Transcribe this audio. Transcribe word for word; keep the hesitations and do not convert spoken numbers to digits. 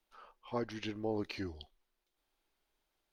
Hydrogen molecule.